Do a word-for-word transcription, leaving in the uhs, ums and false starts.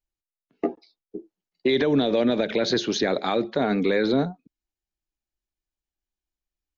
Era una dona de classe social alta anglesa.